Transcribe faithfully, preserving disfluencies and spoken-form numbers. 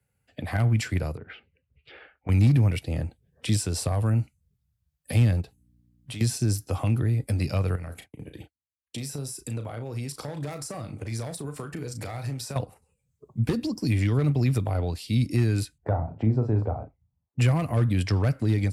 and how we treat others. We need to understand Jesus is sovereign, and Jesus is the hungry and the other in our community. Jesus in the Bible, he's called God's son, but he's also referred to as God himself. Biblically, if you're going to believe the Bible, he is God. Jesus is God. John argues directly against